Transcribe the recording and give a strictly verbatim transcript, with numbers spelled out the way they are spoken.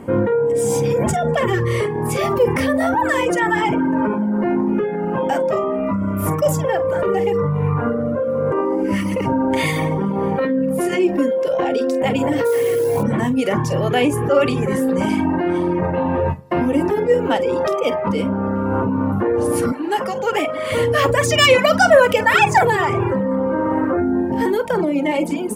死んじゃったら全部叶わないじゃない。あと少しだったんだよ。随分とありきたりなお涙ちょうだいストーリーですね。俺の分まで生きてって、そんなことで私が喜ぶわけないじゃない。あなたのいない人生